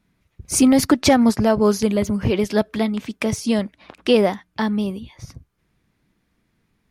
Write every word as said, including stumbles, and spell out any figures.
Si no escuchamos la voz de las mujeres, la planificación queda a medias.